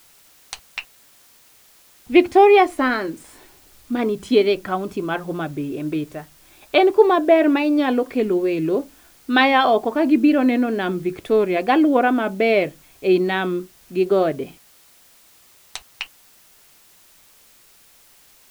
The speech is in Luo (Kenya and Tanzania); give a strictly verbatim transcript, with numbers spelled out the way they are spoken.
Victoria Sands manitiere kaunti mar Homa Bay e Mbita. En kuma ber ma inyalo kelo welo maya oko ka gibiro neno nam Victoria galuora maber ei nam gi gode.